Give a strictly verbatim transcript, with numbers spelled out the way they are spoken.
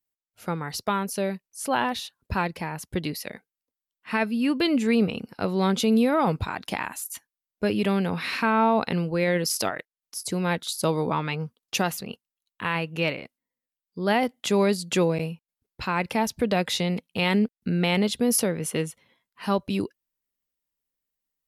from our sponsor slash podcast producer. Have you been dreaming of launching your own podcast, but you don't know how and where to start? It's too much, it's overwhelming. Trust me, I get it. Let George Joy Podcast Production and Management Services help you